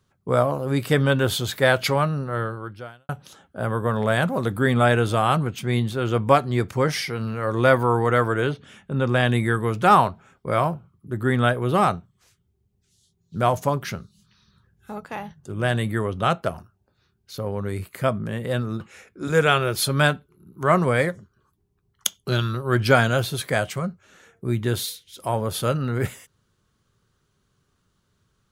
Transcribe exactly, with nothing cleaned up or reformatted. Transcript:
Well, we came into Saskatchewan or Regina, and we're going to land. Well, the green light is on, which means there's a button you push, and or lever or whatever it is, and the landing gear goes down. Well, the green light was on. Malfunction. Okay. The landing gear was not down. So when we come in, lit on a cement runway in Regina, Saskatchewan, we just, all of a sudden... We